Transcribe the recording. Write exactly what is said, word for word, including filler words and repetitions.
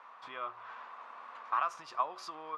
Wir, war das nicht auch so,